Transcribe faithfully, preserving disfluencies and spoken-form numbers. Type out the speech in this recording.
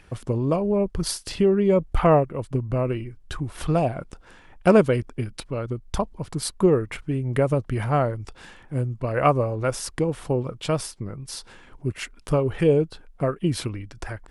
of the lower posterior part of the body too flat, elevate it by the top of the skirt being gathered behind, and by other less skillful adjustments, which, though hid, are easily detected.